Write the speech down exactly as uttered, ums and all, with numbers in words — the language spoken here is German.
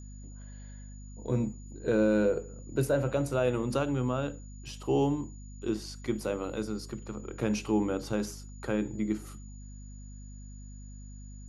Und äh, bist einfach ganz alleine. Und sagen wir mal, Strom, es gibt's einfach, also es gibt keinen Strom mehr. Das heißt, kein, die, Gef-